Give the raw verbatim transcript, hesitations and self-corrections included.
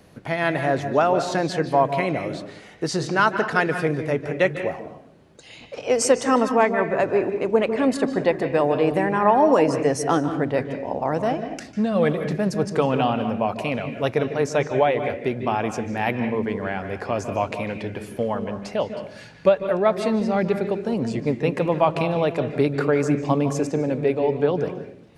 Japan has well-censored volcanoes. This is not the kind of thing that they predict well. So, Thomas Wagner, when it comes to predictability, they're not always this unpredictable, are they? No, and it depends what's going on in the volcano. Like in a place like Hawaii, you've got big bodies of magma moving around. They cause the volcano to deform and tilt. But eruptions are difficult things. You can think of a volcano like a big, crazy plumbing system in a big old building.